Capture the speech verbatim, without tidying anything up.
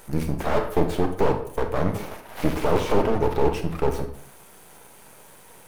Diesen Tag vollzog der Verband die Gleichschaltung der deutschen Presse.